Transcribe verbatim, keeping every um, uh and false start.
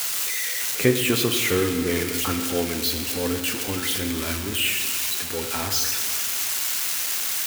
Can't you just observe main unfoldments in order to understand the language the boy asked.